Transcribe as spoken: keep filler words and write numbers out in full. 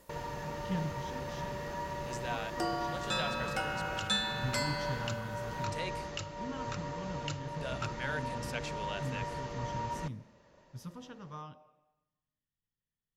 is that, let's just ask ourselves this question. Take the American sexual ethic. בסופו של דבר,